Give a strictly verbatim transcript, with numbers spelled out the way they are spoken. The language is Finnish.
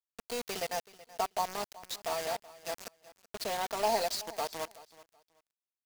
tyypillinen tapa matkustaa ja, ja usein aika lähelle suhtautuvat